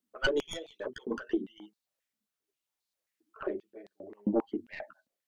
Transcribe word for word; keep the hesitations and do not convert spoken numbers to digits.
อันนี้ยังเห็นแล้วปกติดีใครจะไปรู้เราก็คิดแบบนั้น